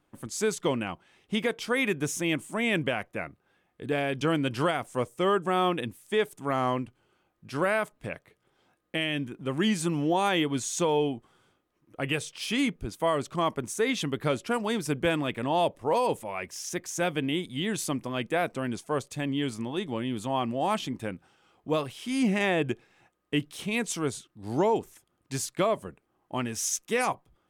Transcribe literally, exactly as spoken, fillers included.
Francisco now. He got traded to San Fran back then uh, during the draft for a third round and fifth round draft pick. And the reason why it was so, I guess, cheap as far as compensation, because Trent Williams had been like an all-pro for like six, seven, eight years, something like that, during his first ten years in the league when he was on Washington. Well, he had a cancerous growth discovered on his scalp